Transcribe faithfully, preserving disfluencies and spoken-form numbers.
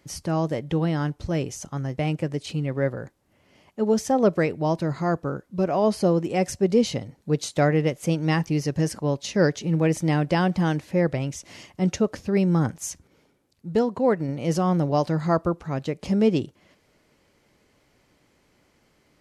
installed at Doyon Place on the bank of the Chena River. It will celebrate Walter Harper, but also the expedition, which started at Saint Matthew's Episcopal Church in what is now downtown Fairbanks and took three months. Bill Gordon is on the Walter Harper Project Committee.